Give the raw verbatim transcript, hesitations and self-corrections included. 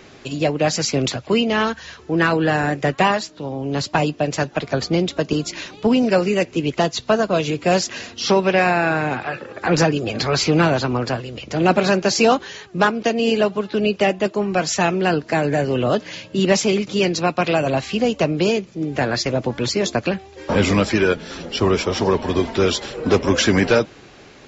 Hi haurà sessions a cuina, una aula de tast o un espai pensat perquè els nens petits puguin gaudir d'activitats pedagògiques sobre els aliments, relacionades amb els aliments. En la presentació vam tenir l'oportunitat de conversar amb l'alcalde d'Olot i va ser ell qui ens va parlar de la fira i també de la seva població, està clar. És una fira sobre això, sobre productes de proximitat.